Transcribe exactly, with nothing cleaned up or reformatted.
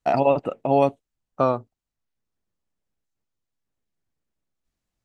هو هو اه